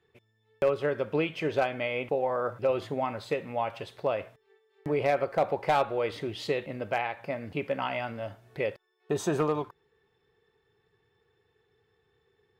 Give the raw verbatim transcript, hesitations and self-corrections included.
Those are the bleachers I made for those who want to sit and watch us play. We have a couple cowboys who sit in the back and keep an eye on the pit. This is a little